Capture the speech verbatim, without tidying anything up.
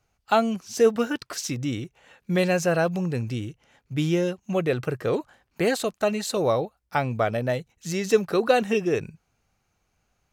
आं जोबोद खुसिदि मेनेजारआ बुंदों दि बियो मडेलफोरखौ बे सप्तानि श'आव आं बानायनाय जि-जोमखौ गानहोगोन।